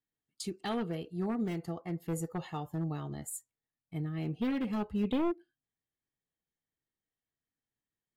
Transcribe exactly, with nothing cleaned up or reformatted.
to elevate your mental and physical health and wellness. And I am here to help you do